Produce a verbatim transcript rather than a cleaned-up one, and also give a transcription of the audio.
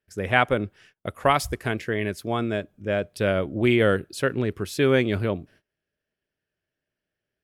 They happen across the country, and it's one that that uh, we are certainly pursuing. You'll hear